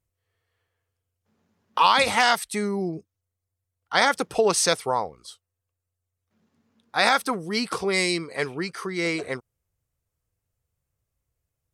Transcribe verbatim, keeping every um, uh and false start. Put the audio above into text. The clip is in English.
I have to, I have to pull a Seth Rollins. I have to reclaim and recreate and